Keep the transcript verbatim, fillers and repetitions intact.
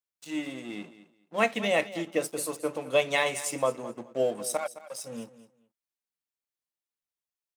de... Não é que nem aqui que as pessoas tentam ganhar em cima do, do povo, sabe? Assim,